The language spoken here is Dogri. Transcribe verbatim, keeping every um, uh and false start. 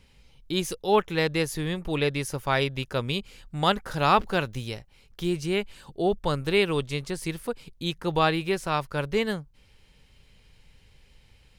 इस होटलै दे स्विमिंग पूलै दी सफाई दी कमी मन खराब करदी ऐ की जे ओह् पंदरें रोजें च सिर्फ इक बारी गै साफ करदे न।